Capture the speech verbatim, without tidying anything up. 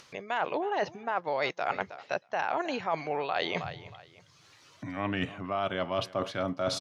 niin mä luulen, että mä voitan. Tää on ihan mun laji. No niin, vääriä vastauksia on tässä.